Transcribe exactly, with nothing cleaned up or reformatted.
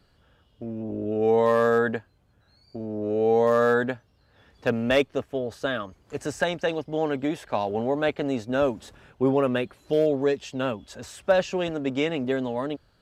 word, word, to make the full sound. It's the same thing with blowing a goose call. When we're making these notes, we want to make full, rich notes, especially in the beginning during the learning.